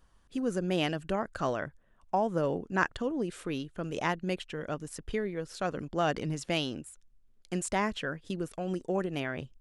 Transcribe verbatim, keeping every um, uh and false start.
He was a man of dark color, although not totally free from the admixture of the superior Southern blood in his veins. In stature, he was only ordinary,